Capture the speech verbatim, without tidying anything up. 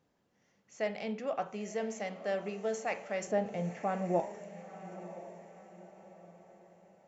Saint Andrew Autism Centre, Riverside Crescent and Chuan Walk